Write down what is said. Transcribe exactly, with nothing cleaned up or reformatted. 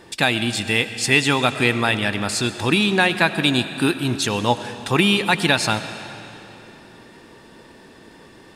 機械理事で成城学園前にあります鳥居内科クリニック院長の鳥居明さん。